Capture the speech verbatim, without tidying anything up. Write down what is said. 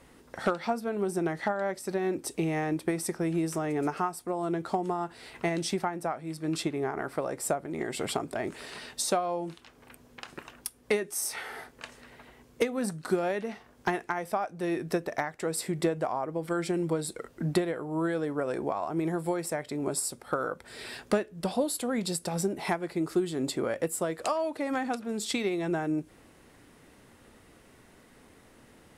her husband was in a car accident and basically he's laying in the hospital in a coma, and she finds out he's been cheating on her for like seven years or something. So it's it was good. I, I thought the, that the actress who did the Audible version was did it really, really well. I mean, her voice acting was superb. But the whole story just doesn't have a conclusion to it. It's like, oh, okay, my husband's cheating, and then